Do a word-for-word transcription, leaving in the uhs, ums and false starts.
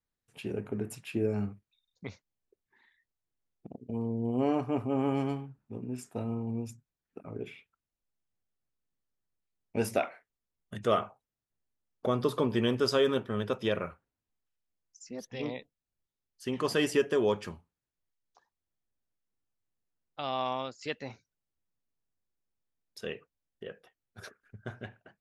Chida, Colette, chida. ¿Dónde está? ¿Dónde está? A ver. Ahí está. Ahí te va. ¿Cuántos continentes hay en el planeta Tierra? Siete. ¿Cinco, seis, siete u ocho? Ah, siete. Sí, siete.